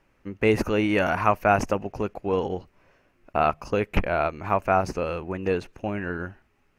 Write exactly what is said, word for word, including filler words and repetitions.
basically uh, how fast double click will uh, click, um, how fast the Windows pointer